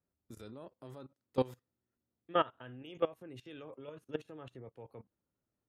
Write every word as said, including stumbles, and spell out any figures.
זה לא עבד טוב. מה, אני באופן אישי לא, לא, לא השתמשתי בפוקו